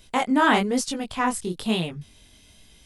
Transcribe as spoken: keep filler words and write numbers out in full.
At nine, Mister McCaskey came.